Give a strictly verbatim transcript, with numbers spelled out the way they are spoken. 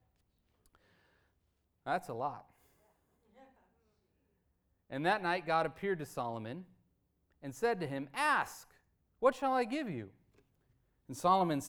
That's a lot. And that night God appeared to Solomon and said to him, "Ask, what shall I give you?" And Solomon